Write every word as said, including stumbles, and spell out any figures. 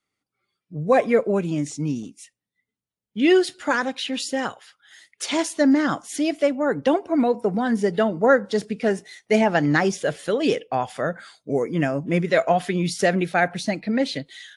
what your audience needs. Use products yourself. Test them out. See if they work. Don't promote the ones that don't work just because they have a nice affiliate offer, or, you know, maybe they're offering you seventy-five percent commission.